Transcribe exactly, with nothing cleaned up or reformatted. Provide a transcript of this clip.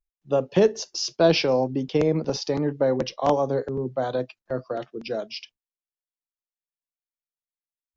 The Pitts Special became the standard by which all other aerobatic aircraft were judged.